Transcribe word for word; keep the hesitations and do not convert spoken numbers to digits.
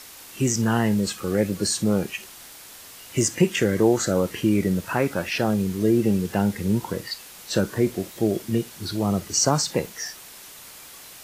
His name was forever besmirched. His picture had also appeared in the paper showing him leaving the Duncan inquest, so people thought Mick was one of the suspects.